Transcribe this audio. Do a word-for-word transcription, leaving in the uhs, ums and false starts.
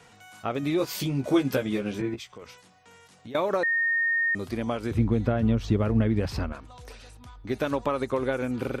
Ha vendido cincuenta millones de discos. Y ahora no tiene más de cincuenta años, llevar una vida sana. Guetta no para de colgar en